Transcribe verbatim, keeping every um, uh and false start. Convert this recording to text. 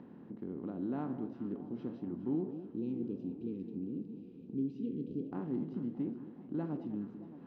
Donc euh, voilà, l'art doit-il rechercher le beau, l'art doit-il plaire à tout le monde, mais aussi entre art et utilité, l'art a-t-il une